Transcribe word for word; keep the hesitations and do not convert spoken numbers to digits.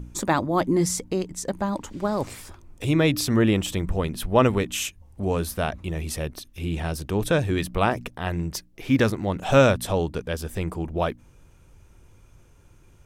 It's about whiteness, it's about wealth. He made some really interesting points, one of which was that, you know, he said he has a daughter who is black and he doesn't want her told that there's a thing called white